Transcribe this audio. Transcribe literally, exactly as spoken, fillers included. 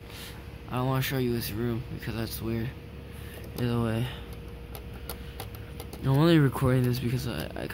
I don't want to show you his room because that's weird. Either way, I'm only recording this because I, I